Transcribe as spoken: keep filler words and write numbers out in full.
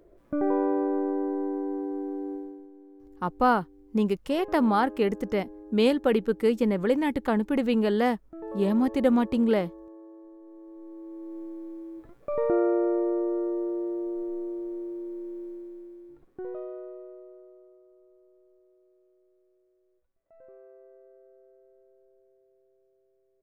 அப்பா, நீங்க கேட்ட மார்க் எடுத்துட்டேன். மேல் படிப்புக்கு என்ன வெளிநாட்டுக்கு அனுப்பிடுவீங்கல்ல? ஏமாத்திட மாட்டீங்களே?